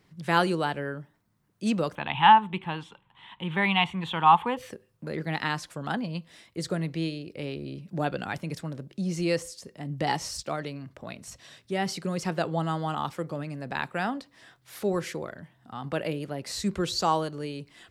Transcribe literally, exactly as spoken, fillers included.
value ladder ebook that I have, because a very nice thing to start off with that you're going to ask for money is going to be a webinar. I think it's one of the easiest and best starting points. Yes, you can always have that one-on-one offer going in the background for sure. Um, but a like super solidly